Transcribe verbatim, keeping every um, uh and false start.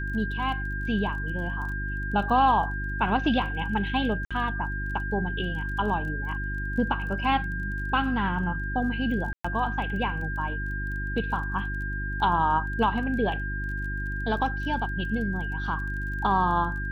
มีแค่สี่อย่างนี้เลยค่ะแล้วก็ป่านว่าสี่อย่างเนี้ยมันให้รสชาติแบบจากตัวมันเองอะอร่อยอยู่แล้วคือป่านก็แค่ตั้งน้ำเนาะต้มให้เดือดแล้วก็ใส่ทุกอย่างลงไปปิดฝาเอ่อรอให้มันเดือดแล้วก็เคี่ยวแบบนิดนึงอะไรอย่างเงี้ยค่ะเอ่อ